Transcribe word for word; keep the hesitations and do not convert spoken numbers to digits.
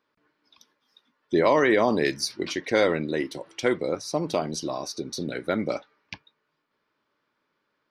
The Orionids, which occur in late October, sometimes last into November.